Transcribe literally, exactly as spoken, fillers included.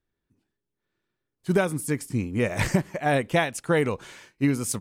twenty sixteen, yeah, at Cat's Cradle. He was a